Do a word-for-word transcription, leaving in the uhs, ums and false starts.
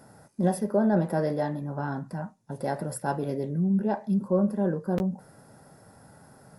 Nella seconda metà degli anni novanta, al Teatro Stabile dell'Umbria, incontra Luca Ronculo.